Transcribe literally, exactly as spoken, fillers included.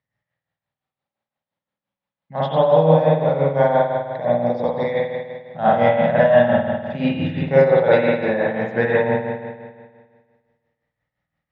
ما شاء الله والله هذا فعلًا كلام صحيح، آه يعني أنا في في كذا طريق بالنسبة لي